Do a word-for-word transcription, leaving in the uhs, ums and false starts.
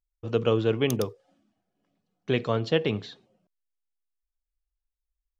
of the browser window. Click on Settings.